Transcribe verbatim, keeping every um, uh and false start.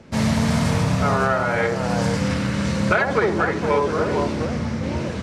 All right. It's actually pretty close range.